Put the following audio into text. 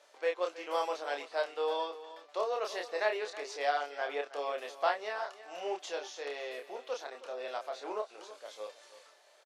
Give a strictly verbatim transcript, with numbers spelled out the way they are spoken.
Continuamos analizando todos los escenarios que se han abierto en España. Muchos eh, puntos han entrado ya en la fase uno, no es el caso